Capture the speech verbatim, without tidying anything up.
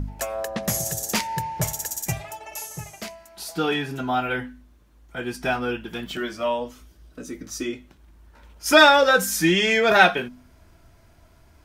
Still using the monitor. I just downloaded DaVinci Resolve, as you can see. So let's see what happened.